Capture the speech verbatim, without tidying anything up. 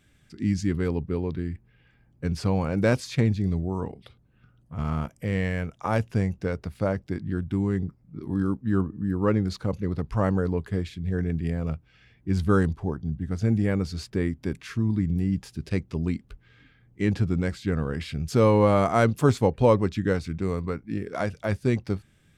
easy availability, and so on. And that's changing the world. Uh, and I think that the fact that you're doing, you're, you're, you're running this company with a primary location here in Indiana is very important, because Indiana's a state that truly needs to take the leap into the next generation. So uh, I'm first of all applaud what you guys are doing, but I, I think the